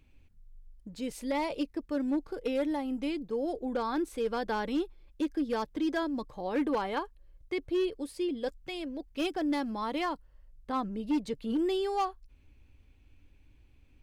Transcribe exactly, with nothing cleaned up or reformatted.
जिसलै इक प्रमुख एयरलाइन दे दो उड़ान सेवादारें इक यात्री दा मखौल डुआया ते फ्ही उस्सी लत्तें मुक्कें कन्नै मारेआ तां मिगी जकीन नेईं होआ।